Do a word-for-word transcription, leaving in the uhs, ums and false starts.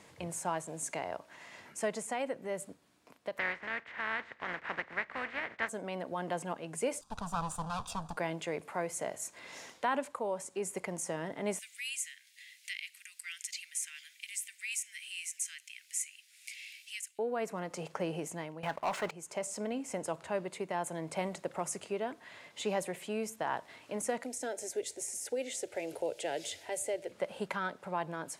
in size and scale. So to say that there's that there is no charge on the public record yet doesn't mean that one does not exist, because that is the nature of the grand jury process. That, of course, is the concern and is the reason that Ecuador granted him asylum. It is the reason that he is inside the embassy. He has always wanted to clear his name. We have offered his testimony since October two thousand ten to the prosecutor. She has refused that in circumstances which the Swedish Supreme Court judge has said that, that he can't provide an answer